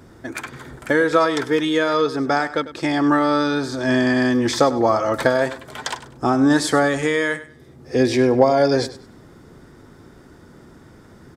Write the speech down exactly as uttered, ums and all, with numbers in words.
Here's all your videos and backup cameras and your subwatt, okay? On this right here is your wireless